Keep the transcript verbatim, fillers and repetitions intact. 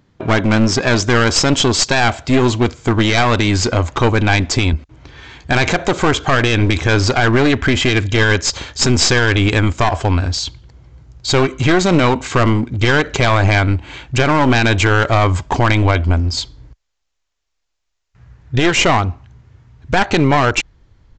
Wegmans as their essential staff deals with the realities of COVID nineteen. And I kept the first part in because I really appreciated Garrett's sincerity and thoughtfulness. So here's a note from Garrett Callahan, General Manager of Corning Wegmans. Dear Sean, back in March,